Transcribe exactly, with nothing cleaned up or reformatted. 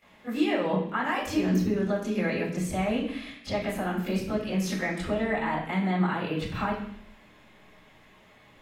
review on iTunes. We would love to hear what you have to say. Check us out on Facebook, Instagram, Twitter at M M I H Pod.